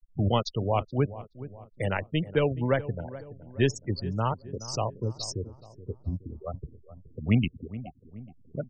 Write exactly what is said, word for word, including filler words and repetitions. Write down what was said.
who wants to walk with us. And I think they'll recognize this is not the Salt Lake City that we do. We need to. We need to. We need to.